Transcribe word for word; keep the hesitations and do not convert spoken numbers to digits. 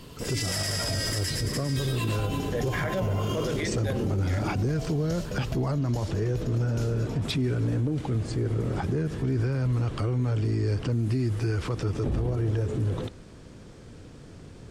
الامر الحاجه معقده جدا من احداث واحتوى عنا معطيات من تشير ان ممكن تصير احداث، ولذا من قررنا لتمديد فتره الطوارئ الى